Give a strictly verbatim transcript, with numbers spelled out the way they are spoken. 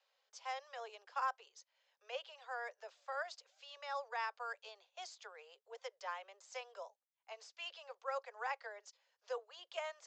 ten million copies, making her the first female rapper in history with a diamond single. And speaking of broken records, The Weeknd's